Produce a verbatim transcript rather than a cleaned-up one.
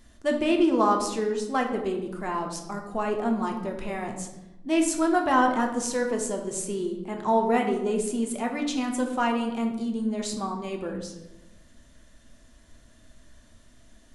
The baby lobsters, like the baby crabs, are quite unlike their parents. They swim about at the surface of the sea, and already they seize every chance of fighting and eating their small neighbors.